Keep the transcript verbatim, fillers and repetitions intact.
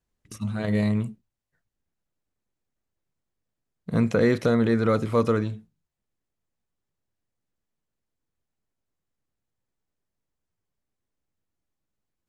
احسن حاجة يعني. انت ايه بتعمل ايه دلوقتي الفترة دي؟